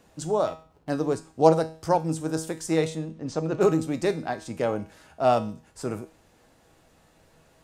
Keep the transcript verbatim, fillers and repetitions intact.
work. In other words, what are the problems with asphyxiation in some of the buildings? We didn't actually go and um, sort of